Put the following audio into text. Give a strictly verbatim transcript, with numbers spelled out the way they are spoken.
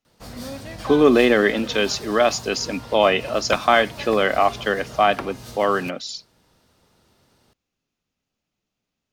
Pullo later enters Erastus' employ as a hired killer after a fight with Vorenus.